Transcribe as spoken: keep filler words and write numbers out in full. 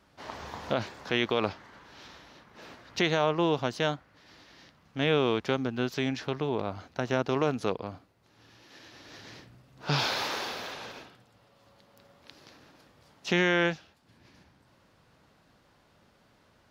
啊，可以过了。这条路好像没有专门的自行车路啊，大家都乱走啊。啊，其实